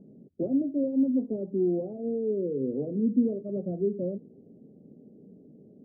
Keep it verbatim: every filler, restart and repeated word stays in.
wanni ko wanna fakkaatu waa'ee wanni itti wal qabata beektaa